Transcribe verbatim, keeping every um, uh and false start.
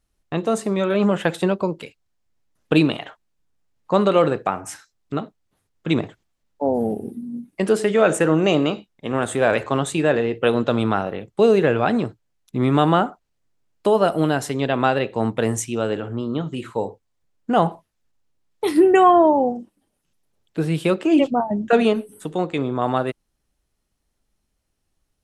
Entonces mi organismo reaccionó con qué? Primero, con dolor de panza, ¿no? Primero. Oh, Entonces yo, al ser un nene en una ciudad desconocida, le pregunto a mi madre, ¿puedo ir al baño? Y mi mamá, toda una señora madre comprensiva de los niños, dijo, no. no, Entonces dije, ok, qué mal. está bien. Supongo que mi mamá